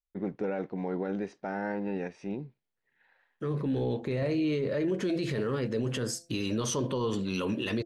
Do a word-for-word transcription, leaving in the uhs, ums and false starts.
cultural, como igual de España y así. ¿no? Como que hay, hay mucho indígena, ¿no? Hay de muchas, y no son todos lo- la